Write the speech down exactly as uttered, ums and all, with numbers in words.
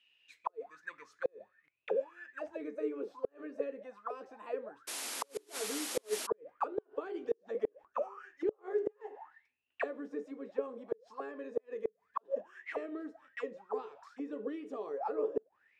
This nigga spit. This nigga said he was slamming his head against rocks and hammers. I'm not fighting this nigga. You heard that? Ever since he was young, he been slamming his head against hammers and rocks. He's a retard. I don't